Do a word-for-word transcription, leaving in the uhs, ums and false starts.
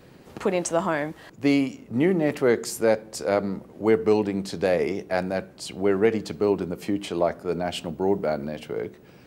put into the home. The new networks that um, we're building today and that we're ready to build in the future, like the National Broadband Network,